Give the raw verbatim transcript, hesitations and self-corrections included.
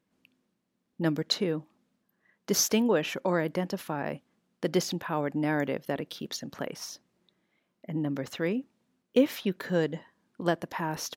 Number two, distinguish or identify the disempowered narrative that it keeps in place. And number three, if you could let the past